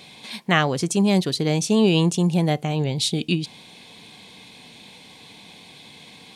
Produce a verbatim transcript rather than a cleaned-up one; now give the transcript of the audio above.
那我是今天的主持人星云，今天的单元是玉